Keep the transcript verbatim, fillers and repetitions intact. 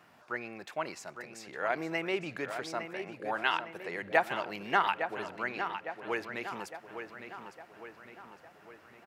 bringing the twenty-somethings here. I mean, they may be good for something or not, but they are definitely not what is bringing, what is making this, what is making this, what is making this.